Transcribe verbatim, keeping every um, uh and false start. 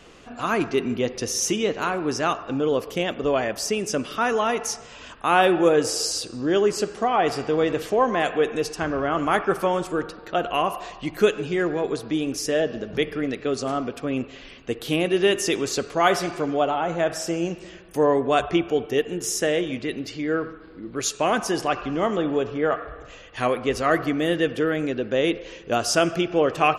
I didn't get to see it. I was out in the middle of camp, though I have seen some highlights. I was really surprised at the way the format went this time around. Microphones were cut off. You couldn't hear what was being said, the bickering that goes on between the candidates. It was surprising from what I have seen for what people didn't say. You didn't hear responses like you normally would hear, how it gets argumentative during a debate. Uh, some people are talking